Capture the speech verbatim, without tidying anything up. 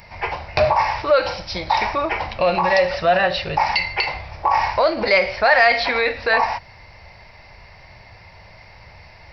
Локти Чичику. Он, блядь, сворачивается. Он, блядь, сворачивается.